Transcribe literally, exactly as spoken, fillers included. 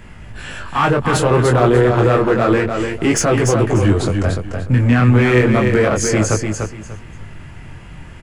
आज आपने सौ रुपए डाले, हजार रुपए डाले, एक साल के बाद तो कुछ भी हो सकता है। निन्यानवे, नब्बे, अस्सी,